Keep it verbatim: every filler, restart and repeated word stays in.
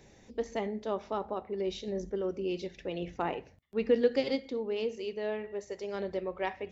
percent of our population is below the age of twenty-five. We could look at it two ways. Either we're sitting on a demographic